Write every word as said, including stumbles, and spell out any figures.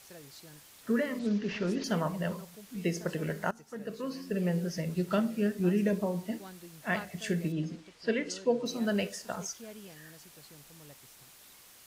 Today I am going to show you some of them, this particular task, but the process remains the same. You come here, you read about them, and it should be easy. So let's focus on the next task.